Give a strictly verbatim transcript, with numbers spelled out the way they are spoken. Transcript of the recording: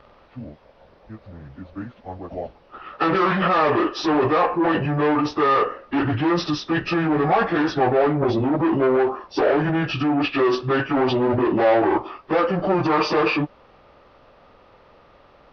Tool. Its name is based on wedlock. And there you have it. So at that point, you notice that it begins to speak to you. And in my case, my volume was a little bit lower, so all you need to do is just make yours a little bit louder. That concludes our session.